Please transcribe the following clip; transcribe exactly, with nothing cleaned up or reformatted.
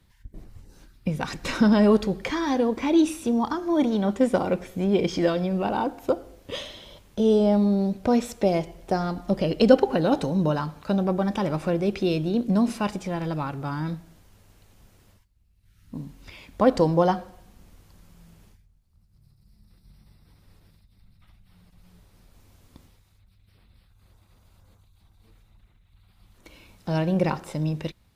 Esatto, o tu, caro, carissimo, amorino, tesoro, così esci da ogni imbarazzo. E mm, poi aspetta, ok, e dopo quello la tombola, quando Babbo Natale va fuori dai piedi, non farti tirare la barba, eh. Poi tombola, allora ringraziami perché